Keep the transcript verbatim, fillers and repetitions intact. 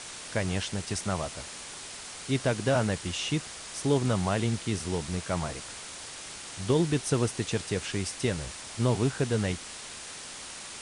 Конечно, тесновато. И тогда она пищит, словно маленький злобный комарик. Долбится в осточертевшие стены, но выхода найти